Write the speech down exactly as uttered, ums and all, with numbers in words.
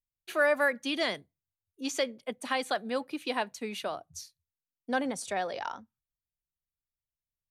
Forever it didn't. You said it tastes like milk if you have two shots. Not in Australia.